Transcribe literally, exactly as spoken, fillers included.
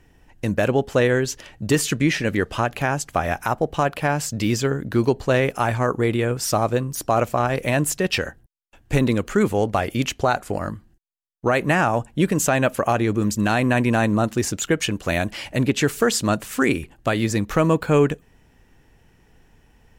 Embeddable players, distribution of your podcast via Apple Podcasts, Deezer, Google Play, iHeartRadio, Savin, Spotify, and Stitcher, pending approval by each platform. Right now, you can sign up for Audioboom's nine ninety-nine monthly subscription plan and get your first month free by using promo code